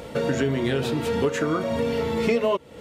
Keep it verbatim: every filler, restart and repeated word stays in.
Presuming innocence, butcherer. You know,